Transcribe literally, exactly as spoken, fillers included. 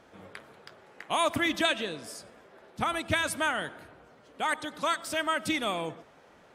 All three judges, Tommy Kazmarek, Doctor Clark Sammartino,